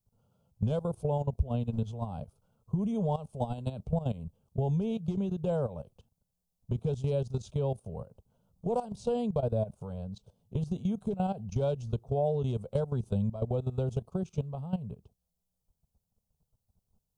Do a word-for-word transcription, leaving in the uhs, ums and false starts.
Never flown a plane in his life. Who do you want flying that plane? Well, me, give me the derelict, because he has the skill for it. What I'm saying by that, friends, is that you cannot judge the quality of everything by whether there's a Christian behind it.